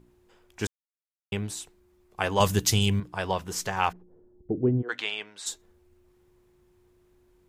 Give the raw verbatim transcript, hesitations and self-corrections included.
just games. I love the team. I love the staff. But win your games